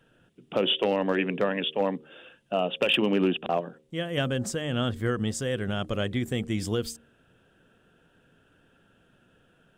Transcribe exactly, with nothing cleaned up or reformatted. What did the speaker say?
post-storm or even during a storm, uh, especially when we lose power. Yeah, yeah, I've been saying, I don't know if you heard me say it or not, but I do think these lifts